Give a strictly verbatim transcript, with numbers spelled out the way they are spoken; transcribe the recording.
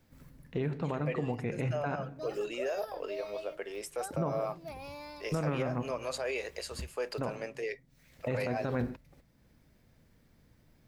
Ellos ¿Y la tomaron como que periodista estaba esta... coludida o digamos la periodista No, estaba, eh, no, no, no, sabía? No, no, no sabía, eso sí fue no, totalmente real. exactamente.